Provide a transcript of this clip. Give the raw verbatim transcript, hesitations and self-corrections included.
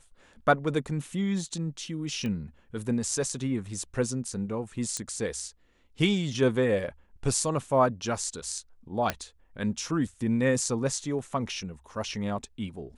but with a confused intuition of the necessity of his presence and of his success. He, Javert, personified justice, light, and truth in their celestial function of crushing out evil.